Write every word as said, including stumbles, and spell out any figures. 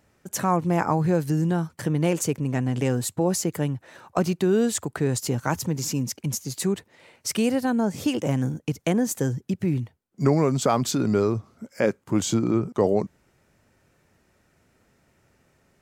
travlt med at afhøre vidner, kriminalteknikerne lavede sporsikring, og de døde skulle køres til Retsmedicinsk Institut, skete der noget helt andet et andet sted i byen. Nogenlunde samtidig med, at politiet går rundt